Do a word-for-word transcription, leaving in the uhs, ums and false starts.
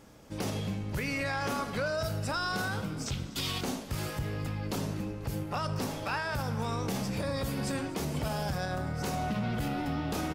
We had our good times, but the bad ones came too fast.